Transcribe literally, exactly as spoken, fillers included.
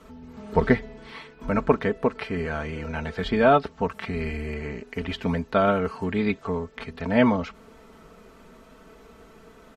¿Por qué? Bueno, ¿por qué? Porque hay una necesidad, porque el instrumental jurídico que tenemos